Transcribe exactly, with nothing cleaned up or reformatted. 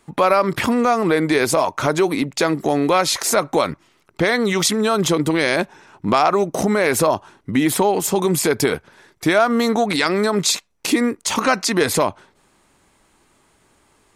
바람 평강랜드에서 가족 입장권과 식사권, 백육십 년 전통의 마루코메에서 미소 소금 세트, 대한민국 양념치킨 처갓집에서